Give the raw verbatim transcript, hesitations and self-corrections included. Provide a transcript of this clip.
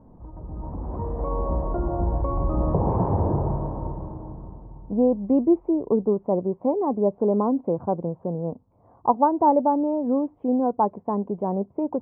ये BBC Urdu service है। नादिया सुलेमान से खबरें सुनिए। अफगान तालिबान ने रूस, चीन और पाकिस्तान की जानिब से कुछ